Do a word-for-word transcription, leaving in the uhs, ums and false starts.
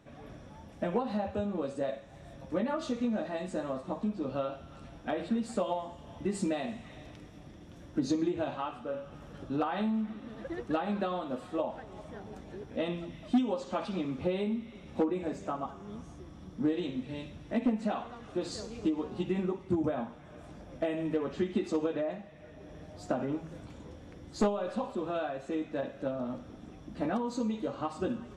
And what happened was that when I was shaking her hands and I was talking to her, I actually saw this man, presumably her husband, lying, lying down on the floor. And he was crouching in pain, holding her stomach, really in pain. And I can tell, because he, he didn't look too well. And there were three kids over there, studying. So I talked to her, I said that, uh, can I also meet your husband?